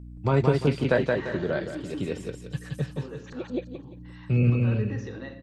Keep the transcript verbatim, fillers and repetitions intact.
毎年聞きたいってぐらい好きです。そうですか。うん。あれですよね。